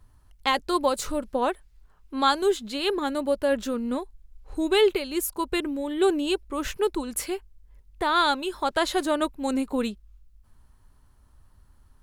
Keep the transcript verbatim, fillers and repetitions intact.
এত বছর পর মানুষ যে মানবতার জন্য হুবেল টেলিস্কোপের মূল্য নিয়ে প্রশ্ন তুলছে তা আমি হতাশাজনক মনে করি।